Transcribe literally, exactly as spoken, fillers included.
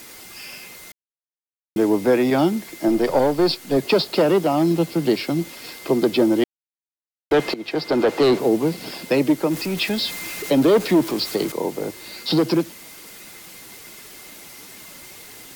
They were very young, and they always, they just carried on the tradition from the generation. Their teachers, then they take over, they become teachers, and their pupils take over. So that